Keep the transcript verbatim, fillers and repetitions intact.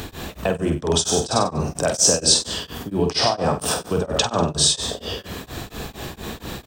every boastful tongue that says, "We will triumph with our tongues."